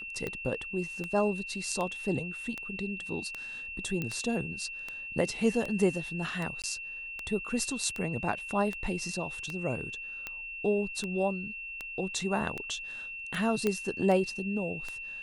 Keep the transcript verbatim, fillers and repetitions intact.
expected, but with the velvety sod filling frequent intervals between the stones, led hither and thither from the house, to a crystal spring about five paces off to the road, or to one or two out, houses that lay to the north,